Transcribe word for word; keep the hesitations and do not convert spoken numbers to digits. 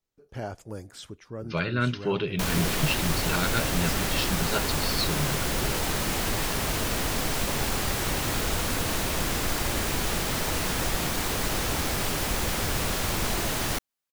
Weiland wurde in einem Flüchtlingslager in der britischen Besatzungszone geboren.